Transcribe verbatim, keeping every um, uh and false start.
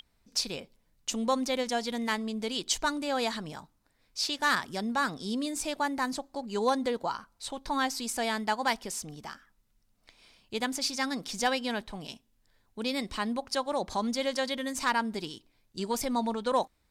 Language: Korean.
칠 일 중범죄를 저지른 난민들이 추방되어야 하며 시가 연방 이민세관 단속국 요원들과 소통할 수 있어야 한다고 밝혔습니다. 에담스 시장은 기자회견을 통해 우리는 반복적으로 범죄를 저지르는 사람들이 이곳에 머무르도록